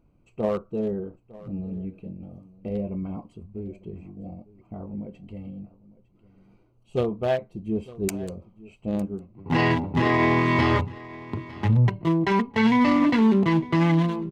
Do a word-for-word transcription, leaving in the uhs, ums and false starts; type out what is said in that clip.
start there, and then you can uh, add amounts of boost as you want, however much gain. So back to just the uh, standard.